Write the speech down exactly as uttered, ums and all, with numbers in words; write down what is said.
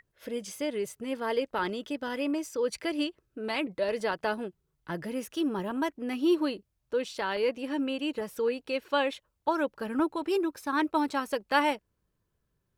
Fridge से रिसने वाले पानी के बारे में सोचकर ही मैं डर जाता हूँ। अगर इसकी मरम्मत नहीं हुई तो शायद यह मेरी रसोई के फर्श और उपकरणों को भी नुकसान पहुँचा सकता है।